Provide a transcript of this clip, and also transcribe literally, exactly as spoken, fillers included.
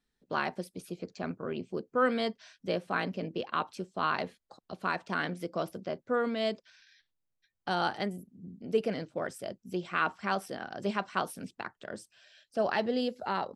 apply for specific temporary food permit, their fine can be up to five, five times the cost of that permit. Uh, and they can enforce it. They have health. Uh, they have health inspectors. So I believe uh,